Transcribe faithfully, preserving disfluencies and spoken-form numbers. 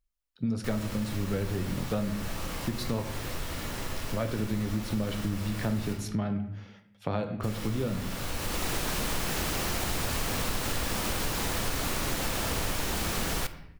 um das Ganze dann zu bewältigen. Und dann gibt es noch weitere Dinge, wie zum Beispiel, wie kann ich jetzt mein Verhalten kontrollieren?